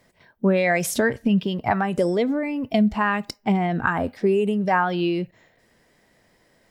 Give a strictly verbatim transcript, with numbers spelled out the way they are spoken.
where I start thinking, am I delivering impact? Am I creating value?